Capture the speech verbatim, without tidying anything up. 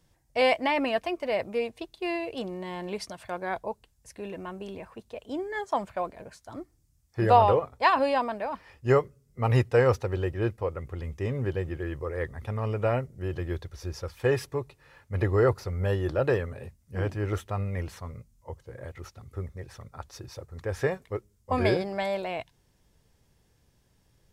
Eh, nej men jag tänkte det, vi fick ju in en lyssnarfråga och skulle man vilja skicka in en sån fråga, Rustan? Hur gör Var, man då? Ja, hur gör man då? Jo, man hittar ju oss där vi lägger ut podden på LinkedIn, vi lägger det i våra egna kanaler där, vi lägger ut det på Sysas Facebook, men det går ju också att mejla dig och mig. Jag heter ju Rustan Nilsson och det är rustan punkt nilsson at sysa punkt se. Och, och, och min mejl är